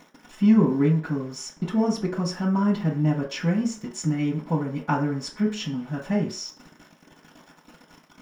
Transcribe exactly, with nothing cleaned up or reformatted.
Fewer wrinkles. It was because her mind had never traced its name or any other inscription on her face.